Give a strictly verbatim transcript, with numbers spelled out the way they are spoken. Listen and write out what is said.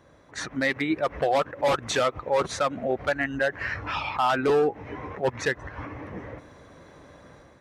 maybe a pot or jug or some open-ended hollow object.